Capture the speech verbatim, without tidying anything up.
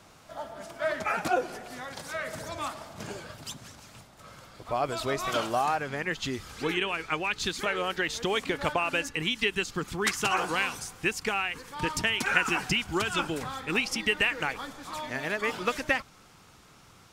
Khbabez wasting a lot of energy. Well, you know, I, I watched this fight with Andre Stoica, Khbabez, and he did this for three solid rounds. This guy, the tank, has a deep reservoir. At least he did that night. And I mean, look at that.